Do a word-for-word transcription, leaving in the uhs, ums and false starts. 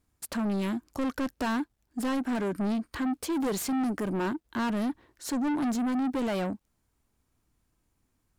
थावनिया कलकाता, जाय भारतनि थामथि देरसिन नोगोरमा आरो सुबुं अनजिमानि बेलायाव